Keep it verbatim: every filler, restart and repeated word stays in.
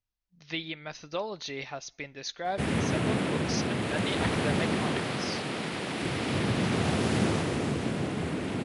The methodology has been described in several books and many academic articles.